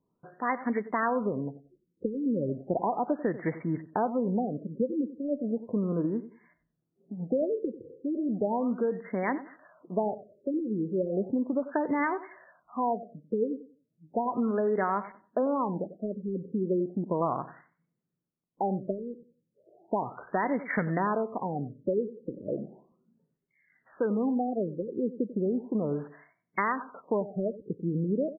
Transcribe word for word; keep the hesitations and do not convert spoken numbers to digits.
five hundred thousand downloads that our episodes receive every month, given the size of this community, there's a pretty darn good chance that some of you who are listening to this right now have both gotten laid off and have had to lay people off. And that sucks. That is traumatic on both sides. So no matter what your situation is, ask for help if you need it.